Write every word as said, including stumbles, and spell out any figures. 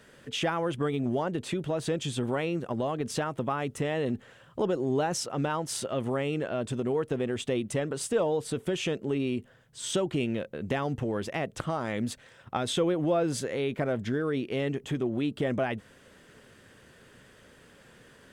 Showers bringing one to two plus inches of rain along and south of I ten, and a little bit less amounts of rain uh, to the north of Interstate ten, but still sufficiently soaking downpours at times. Uh, so it was a kind of dreary end to the weekend, but I